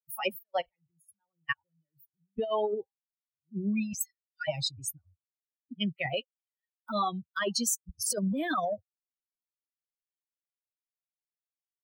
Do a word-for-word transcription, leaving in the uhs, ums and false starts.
if I feel like I've been smelling that one, there's no reason why I should be smelling it. Okay. Um, I just, so now